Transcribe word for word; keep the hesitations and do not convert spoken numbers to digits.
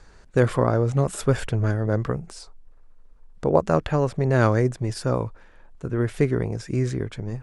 Therefore I was not swift in my remembrance. But what thou tellest me now aids me so, that the refiguring is easier to me.